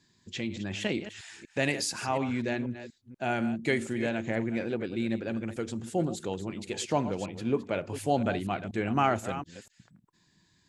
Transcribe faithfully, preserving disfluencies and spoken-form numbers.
changing their shape, then it's how you then um, go through then, okay, we're going to get a little bit leaner, but then we're going to focus on performance goals. We want you to get stronger, we want you to look better, perform better. You might be doing a marathon.